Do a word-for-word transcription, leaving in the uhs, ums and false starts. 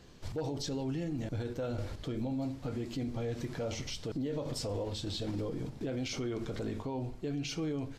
Богаўцалаўленне – гэта той момант, аб якім паэты кажуць, што неба пацалавалася з зямлёю. Я віншую каталікоў, я віншую